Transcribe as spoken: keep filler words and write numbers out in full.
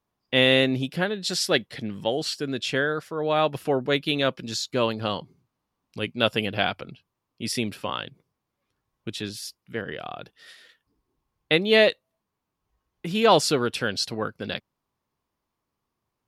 And he kind of just like convulsed in the chair for a while before waking up and just going home. Like nothing had happened. He seemed fine, which is very odd. And yet he also returns to work the next.